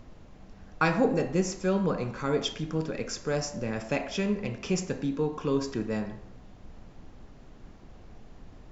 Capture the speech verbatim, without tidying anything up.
I hope that this film will encourage people to express their affection and kiss the people close to them.